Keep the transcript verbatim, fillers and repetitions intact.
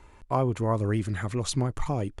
I would rather even have lost my pipe.